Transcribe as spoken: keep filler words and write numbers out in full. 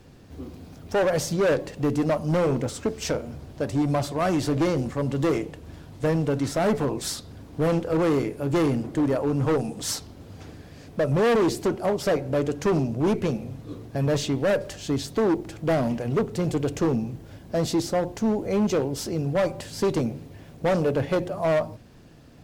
For as yet they did not know the scripture, that he must rise again from the dead. Then the disciples went away again to their own homes. But Mary stood outside by the tomb weeping, and as she wept, she stooped down and looked into the tomb, and she saw two angels in white sitting, one at the head of